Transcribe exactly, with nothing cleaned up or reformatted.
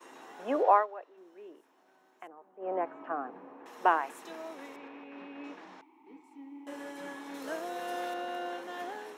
You are what you read, and I'll see you next time. Bye.